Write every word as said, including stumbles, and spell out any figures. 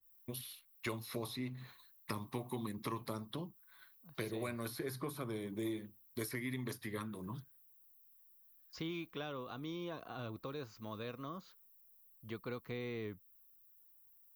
John Fossey tampoco me entró tanto, pero Sí. bueno, es, es cosa de, de, de seguir investigando, ¿no? Sí, claro. A mí, a- a autores modernos, yo creo que